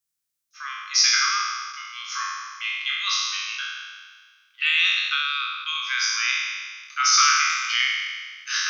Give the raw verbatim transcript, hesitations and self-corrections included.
from Isekara, from Miyuki's Rin, and uh, obviously Asahi Jun.